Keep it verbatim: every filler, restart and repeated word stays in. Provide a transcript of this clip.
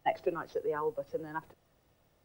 extra nights at the Albert, and then after